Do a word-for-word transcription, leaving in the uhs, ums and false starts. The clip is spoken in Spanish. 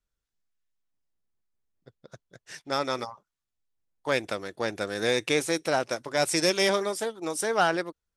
No, no, no. Cuéntame, cuéntame, ¿de qué se trata? Porque así de lejos no se, no se vale.